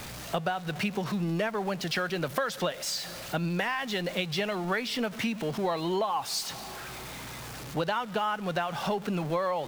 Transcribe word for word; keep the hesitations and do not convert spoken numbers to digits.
about the people who never went to church in the first place. Imagine a generation of people who are lost, without God and without hope in the world.